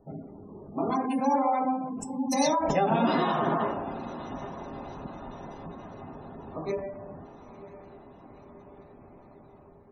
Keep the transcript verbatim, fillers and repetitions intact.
Menang kita lawan saya? Ya. Oke.